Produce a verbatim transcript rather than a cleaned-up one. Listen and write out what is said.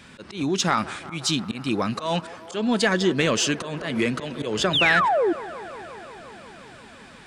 第五场预计年底完工，周末假日没有施工，但员工有上班。